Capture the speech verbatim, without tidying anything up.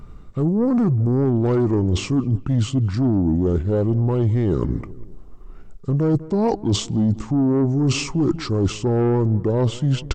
I wanted more light on a certain piece of jewelry I had in my hand, and I thoughtlessly threw over a switch I saw on Dossie's